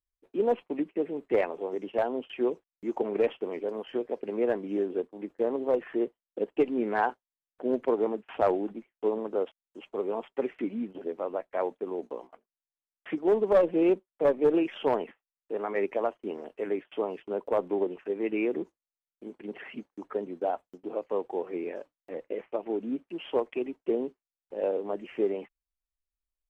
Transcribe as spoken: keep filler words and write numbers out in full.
E nas políticas internas, ele já anunciou, e o Congresso também já anunciou, que a primeira medida dos republicanos vai ser é, terminar com o programa de saúde, que foi um das, dos programas preferidos levados a cabo pelo Obama. Segundo, vai haver, vai haver eleições na América Latina, eleições no Equador em fevereiro. Em princípio, o candidato do Rafael Correa é, é favorito, só que ele tem é, uma diferença